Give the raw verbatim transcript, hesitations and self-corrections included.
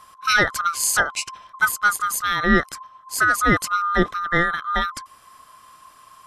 Here to be searched. This businessman it. So is it to be open about that.